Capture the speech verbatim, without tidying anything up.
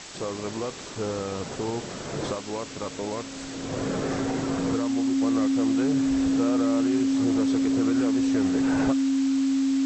საზრებლად თუ სად ვართ, რატო ვართ, რა მოგიყვანა აქამდე და რა არის დასაკეთებელი ამის შემდეგ.